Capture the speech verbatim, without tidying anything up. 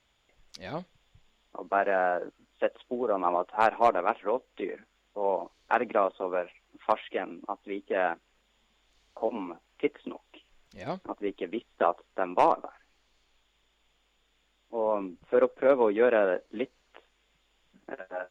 Ja. Og bare sett sporene av at her har det vært rådyr, og ergret oss over farsken at vi ikke kom tidsnok. Ja. At vi ikke visste at de var der. Og for å prøve å gjøre litt eh,